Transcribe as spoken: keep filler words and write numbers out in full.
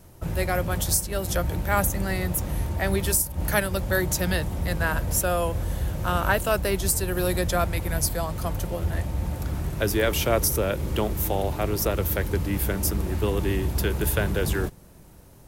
They got a bunch of steals jumping passing lanes, and we just kind of looked very timid in that. So uh, I thought they just did a really good job making us feel uncomfortable tonight. As you have shots that don't fall, how does that affect the defense and the ability to defend as you're